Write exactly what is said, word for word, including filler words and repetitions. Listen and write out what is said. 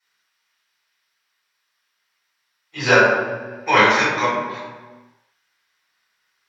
Exato. Um exemplo cómico.